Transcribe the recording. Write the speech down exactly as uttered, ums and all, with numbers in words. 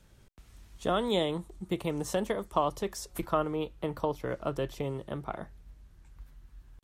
Jianyang became the center of politics, economy, and culture of the Qin Empire.